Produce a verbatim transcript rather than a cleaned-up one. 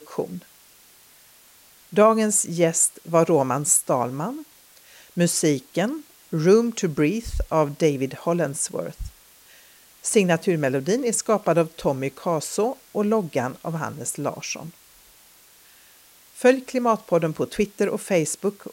produktion. Dagens gäst var Roman Stalman. Musiken Room to Breathe av David Hollandsworth. Signaturmelodin är skapad av Tommy Kaso och loggan av Hannes Larsson. Följ Klimatpodden på Twitter och Facebook